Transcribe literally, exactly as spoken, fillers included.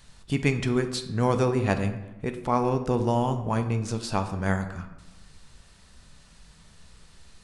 Keeping to its northerly heading, it followed the long windings of South America.